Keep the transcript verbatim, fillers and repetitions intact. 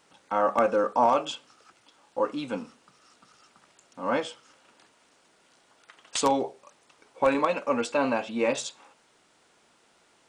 are either odd or even. Alright? So, while you might not understand that yet,